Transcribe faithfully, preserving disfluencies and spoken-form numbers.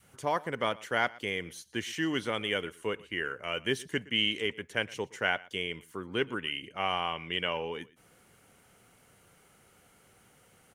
Talking about trap games, the shoe is on the other foot here. Uh, this could be a potential trap game for Liberty. Um, you know, it,